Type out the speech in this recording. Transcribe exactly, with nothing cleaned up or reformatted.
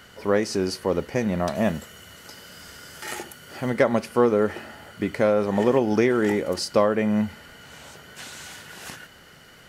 The races for the pinion are in. Haven't got much further because I'm a little leery of starting